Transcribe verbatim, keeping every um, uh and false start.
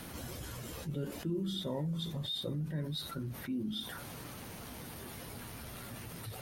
The two songs are sometimes confused.